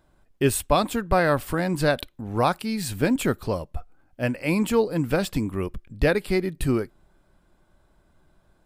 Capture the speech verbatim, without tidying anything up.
is sponsored by our friends at Rocky's Venture Club, an angel investing group dedicated to